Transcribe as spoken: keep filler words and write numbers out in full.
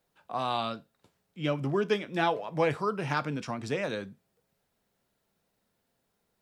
Uh, you know, the weird thing now, what I heard happened to Tron, because they had a